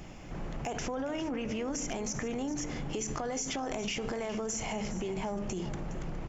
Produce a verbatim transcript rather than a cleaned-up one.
At following reviews and screenings, his cholesterol and sugar levels have been healthy.